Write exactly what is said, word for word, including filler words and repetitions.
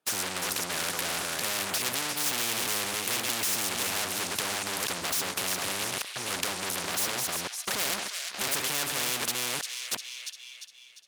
in North America, and have you seen in the N B C they have the Don't Move the Muscle campaign, or Don't Move the Muscle? Okay, it's a campaign to me.